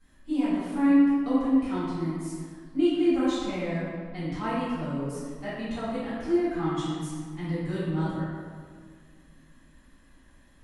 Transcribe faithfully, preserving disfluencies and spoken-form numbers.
He had the frank, open countenance, neatly brushed hair, and tidy clothes that betoken a clear conscience and a good mother.